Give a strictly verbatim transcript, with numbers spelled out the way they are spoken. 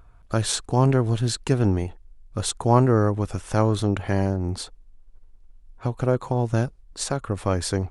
I squander what is given me, a squanderer with a thousand hands. How could I call that sacrificing?